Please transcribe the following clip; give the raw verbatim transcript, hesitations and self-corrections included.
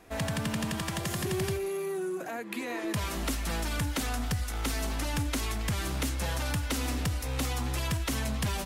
see you again.